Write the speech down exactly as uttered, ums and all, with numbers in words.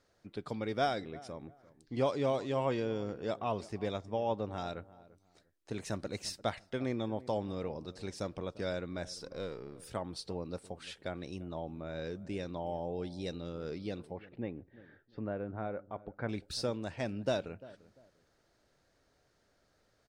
inte kommer iväg liksom. Jag, jag, jag har ju jag har alltid velat vara den här, till exempel experten inom något område. Till exempel att jag är den mest eh, framstående forskaren inom eh, D N A och gen, genforskning. Så när den här apokalypsen händer,